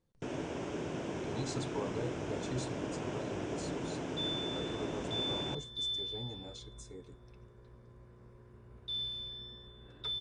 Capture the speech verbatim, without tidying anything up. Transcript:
Тунис располагает многочисленными национальными ресурсами, которые должны помочь в достижении наших целей.